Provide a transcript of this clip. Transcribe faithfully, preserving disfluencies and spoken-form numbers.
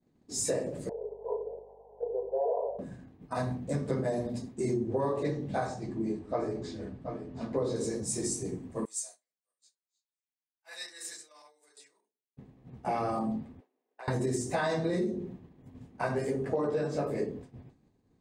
set for and implement a working plastic waste collection and processing system for recycling. I think this is long overdue, um, and it is timely, and the importance of it